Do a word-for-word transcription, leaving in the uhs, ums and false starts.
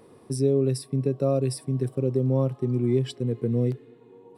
Dumnezeule, Sfinte tare, Sfinte fără de moarte, miluiește-ne pe noi.